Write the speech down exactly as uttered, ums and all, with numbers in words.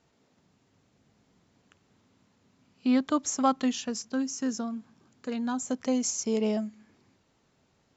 ютуб сваты шестой сезон тринадцатая серия